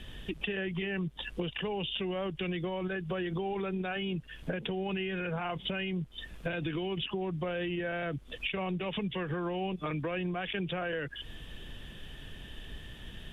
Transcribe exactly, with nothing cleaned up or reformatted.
The game was close throughout. Donegal led by a goal and nine uh, to only eight at half time. Uh, the goal scored by uh, Sean Duffin for Tyrone and Brian McIntyre.